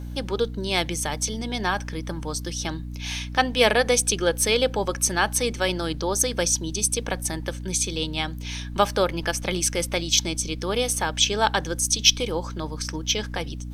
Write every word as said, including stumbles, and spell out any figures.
и будут необязательными на открытом воздухе. Канберра достигла цели по вакцинации двойной дозой восемьдесят процентов населения. Во вторник австралийская столичная территория сообщила о двадцати четырёх новых случаях ковид